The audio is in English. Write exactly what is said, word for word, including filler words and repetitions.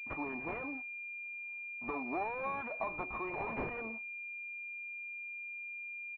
between him, the word of the creation,